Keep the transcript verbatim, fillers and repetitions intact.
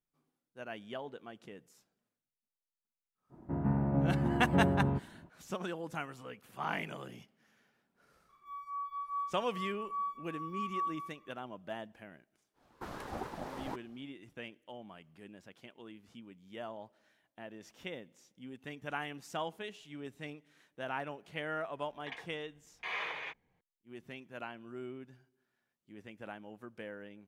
that I yelled at my kids. Some of the old timers are like, finally. Some of you would immediately think that I'm a bad parent. You would immediately think, oh my goodness, I can't believe he would yell at his kids. You would think that I am selfish. You would think that I don't care about my kids. You would think that I'm rude. You would think that I'm overbearing.